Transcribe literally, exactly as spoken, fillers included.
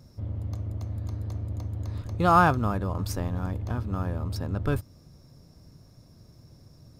You know, I have no idea what I'm saying, right? I have no idea what I'm saying. They're both...